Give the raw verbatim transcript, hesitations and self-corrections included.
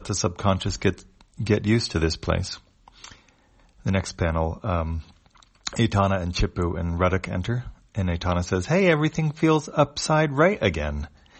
the subconscious get get used to this place. The next panel, um, Etana and Chippu and Ruddock enter, and Etana says, "Hey, everything feels upside right again.